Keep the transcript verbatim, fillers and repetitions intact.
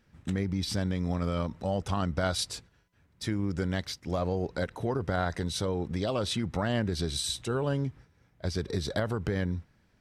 maybe sending one of the all-time best to the next level at quarterback. And so the L S U brand is as sterling as it has ever been.